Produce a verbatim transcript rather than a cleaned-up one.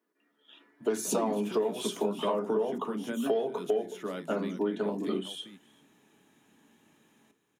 This sound draws from hard rock, folk, pop, and rhythm and blues.